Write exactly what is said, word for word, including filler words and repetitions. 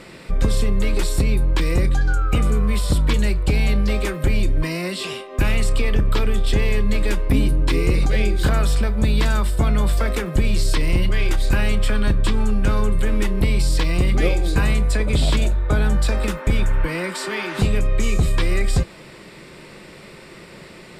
Pussy nigga see big. If we miss spin again, nigga rematch. I ain't scared to go to jail, nigga beat that. Cops lock me out for no fucking reason. I ain't tryna do no reminiscing. I ain't talking shit, but I'm talking big racks. Nigga big facts.